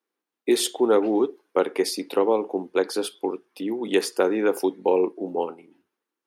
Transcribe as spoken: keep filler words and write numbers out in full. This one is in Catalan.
És conegut perquè s'hi troba el complex esportiu i estadi de futbol homònim.